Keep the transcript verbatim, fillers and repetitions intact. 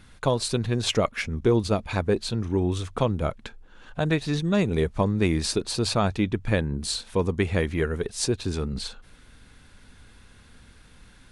Constant instruction builds up habits and rules of conduct, and it is mainly upon these that society depends for the behavior of its citizens.